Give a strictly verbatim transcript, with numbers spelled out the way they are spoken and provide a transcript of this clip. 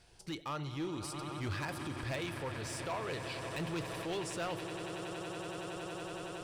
unused, you have to pay for the storage, and with full self